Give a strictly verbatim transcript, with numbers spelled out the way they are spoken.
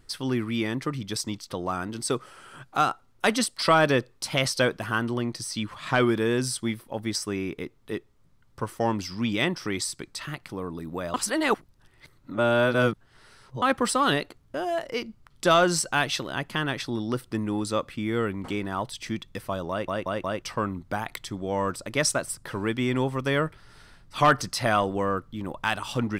successfully re-entered. He just needs to land. And so uh, I just try to test out the handling to see how it is. We've obviously, it, it performs re-entry spectacularly well. But uh, hypersonic, uh, it does actually, I can actually lift the nose up here and gain altitude if I like, like, like, like, turn back towards, I guess that's the Caribbean over there. Hard to tell, we're, you know, at one hundred